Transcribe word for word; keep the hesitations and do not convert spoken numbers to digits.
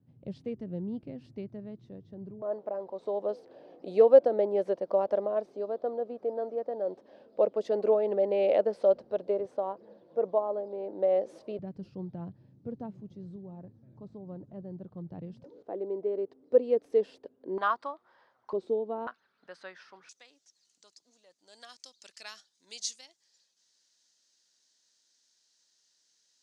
e shteteve mike, shteteve që qëndruan pranë Kosovës, jo vetëm me njëzet e katër mars, jo vetëm në vitin nëntëdhjetë e nëntë, por po qëndrojnë me ne edhe sot përderisa përballemi me sfida të shumta për ta fuqizuar Kosovën edhe ndërkombëtarisht. Faleminderit përjetësisht NATO, Kosova besoj shumë shpejt do të ulet në NATO për krah miqve